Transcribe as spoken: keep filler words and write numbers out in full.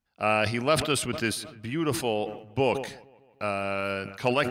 Uh, he left us with this beautiful book, uh, collected